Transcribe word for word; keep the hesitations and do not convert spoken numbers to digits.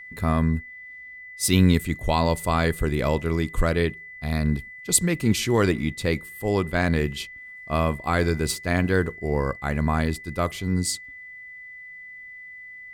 income, seeing if you qualify for the elderly credit, and just making sure that you take full advantage of either the standard or itemized deductions.